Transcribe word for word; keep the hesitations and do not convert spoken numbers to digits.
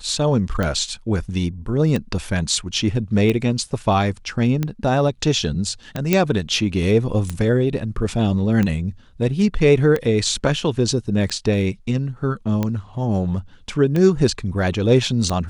so impressed with the brilliant defense which she had made against the five trained dialecticians and the evidence she gave of varied and profound learning, that he paid her a special visit the next day in her own home to renew his congratulations on